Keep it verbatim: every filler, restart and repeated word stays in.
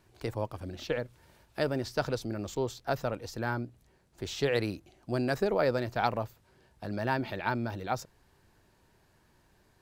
كيف وقف من الشعر. أيضا يستخلص من النصوص أثر الإسلام في الشعر والنثر، وأيضا يتعرف الملامح العامة للعصر.